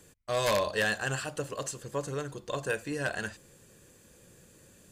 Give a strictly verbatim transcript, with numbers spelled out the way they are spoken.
اه يعني انا حتى في القطر في الفتره اللي انا كنت قاطع فيها انا